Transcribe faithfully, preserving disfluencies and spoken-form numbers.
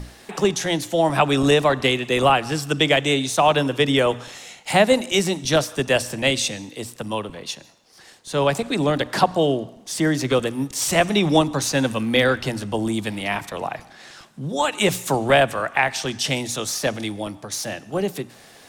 transform how we live our day-to-day lives. This is the big idea. You saw it in the video. Heaven isn't just the destination, it's the motivation. So I think we learned a couple series ago that seventy-one percent of Americans believe in the afterlife. What if forever actually changed those seventy-one percent? What if it